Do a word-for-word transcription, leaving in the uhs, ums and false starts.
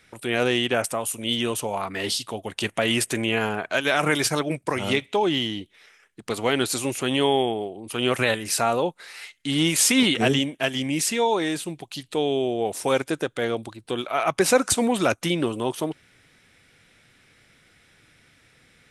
oportunidad de ir a Estados Unidos o a México o cualquier país, tenía a, a realizar algún Ah, proyecto y, y pues bueno, este es un sueño, un sueño realizado. Y sí, al, ok. in- al inicio es un poquito fuerte, te pega un poquito, el- a, a pesar que somos latinos, ¿no? Somos